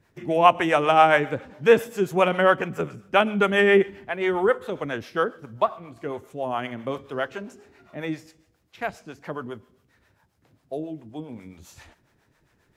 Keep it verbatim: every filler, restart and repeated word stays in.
Guapi alive. This is what Americans have done to me. And he rips open his shirt. The buttons go flying in both directions. And his chest is covered with old wounds.